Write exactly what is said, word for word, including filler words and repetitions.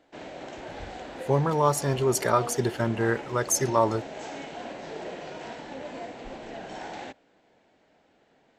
Former Los Angeles Galaxy defender Alexi Lalas.